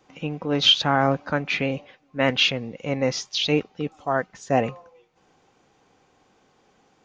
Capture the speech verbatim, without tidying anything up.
English-style country mansion in a stately park setting.